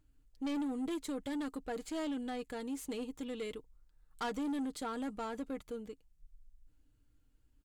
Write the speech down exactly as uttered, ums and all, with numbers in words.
నేను ఉండే చోట నాకు పరిచయాలున్నాయి కానీ స్నేహితులు లేరు, అదే నన్ను చాలా బాధపెడుతుంది.